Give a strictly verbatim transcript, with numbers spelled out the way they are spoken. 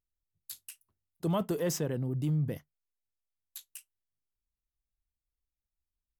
tomato esere n'ụdị mbe